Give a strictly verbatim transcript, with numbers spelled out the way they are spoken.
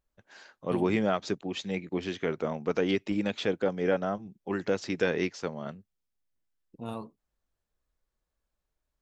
और हम्म। वही मैं आपसे पूछने की कोशिश करता हूँ। बताइए, तीन अक्षर का मेरा नाम, उल्टा सीधा एक समान।